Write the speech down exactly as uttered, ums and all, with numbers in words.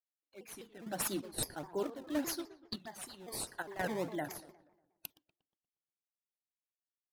Existen pasivos a corto plazo y pasivos a largo plazo.